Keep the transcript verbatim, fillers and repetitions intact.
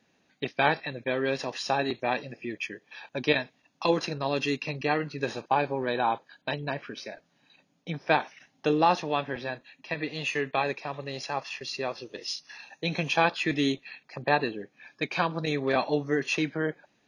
effect and the various of side effects in the future. Again, our technology can guarantee the survival rate of ninety-nine percent. In fact, the last one percent can be insured by the company's after-sales service. In contrast to the competitor, the company will offer cheaper